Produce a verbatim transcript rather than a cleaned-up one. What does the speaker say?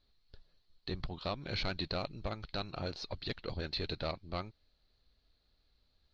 Dem Programm erscheint die Datenbank dann als objektorientierte Datenbank.